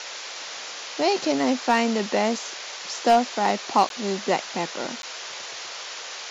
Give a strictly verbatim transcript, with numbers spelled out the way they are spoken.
Where can I find the best Stir Fry Pork with Black Pepper?